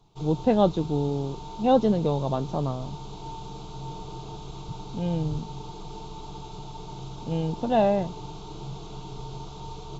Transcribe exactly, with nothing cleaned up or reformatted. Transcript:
못해가지고 헤어지는 경우가 많잖아. 음, 음, 그래.